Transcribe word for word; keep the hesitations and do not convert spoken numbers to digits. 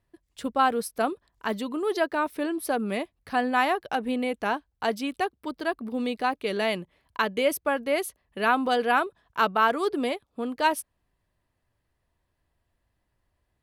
छुपा रुस्तम आ जुगनू जकाँ फिल्मसबमे खलनायक अभिनेता अजीतक पुत्रक भूमिका कयलनि आ देस परदेस, राम बलराम आ बारूद मे हुनका